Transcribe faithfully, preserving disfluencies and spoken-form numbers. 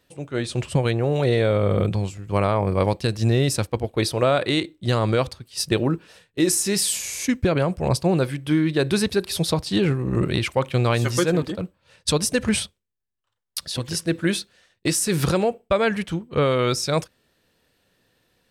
Donc euh, ils sont tous en réunion et euh, dans, voilà, on va avoir un dîner, ils savent pas pourquoi ils sont là et il y a un meurtre qui se déroule et c'est super bien pour l'instant. On a vu deux, il y a deux épisodes qui sont sortis je, et je crois qu'il y en aura une sur dizaine au total. Sur Disney plus. Sur okay. Disney plus et c'est vraiment pas mal du tout. Euh, c'est un